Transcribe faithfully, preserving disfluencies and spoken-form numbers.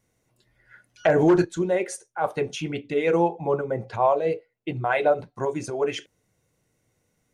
Er wurde zunächst auf dem Cimitero Monumentale in Mailand provisorisch